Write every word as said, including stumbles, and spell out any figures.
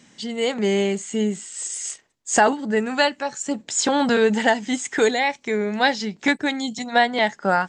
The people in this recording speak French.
Imaginez, mais c'est ça ouvre des nouvelles perceptions de, de la vie scolaire que moi j'ai que connues d'une manière, quoi.